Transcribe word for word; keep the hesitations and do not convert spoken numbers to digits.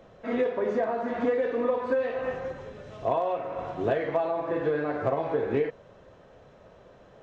के लिए पैसे हासिल किए गए तुम लोग से, और लाइट वालों के जो है ना घरों पे रेट